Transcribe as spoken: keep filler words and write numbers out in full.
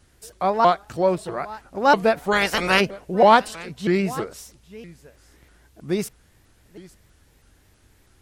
a lot closer. I love that phrase, and they watched Jesus. These